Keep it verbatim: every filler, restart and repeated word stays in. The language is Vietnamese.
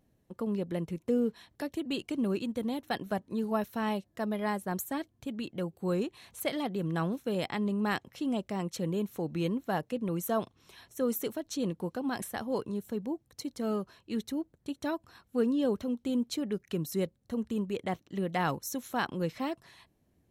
công nghiệp lần thứ tư, các thiết bị kết nối Internet vạn vật như Wi-Fi, camera giám sát, thiết bị đầu cuối sẽ là điểm nóng về an ninh mạng khi ngày càng trở nên phổ biến và kết nối rộng. Rồi sự phát triển của các mạng xã hội như Facebook, Twitter, YouTube, TikTok với nhiều thông tin chưa được kiểm duyệt, thông tin bịa đặt, lừa đảo, xúc phạm người khác